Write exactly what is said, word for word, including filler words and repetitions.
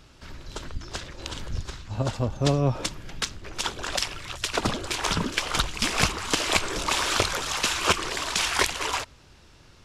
아하하.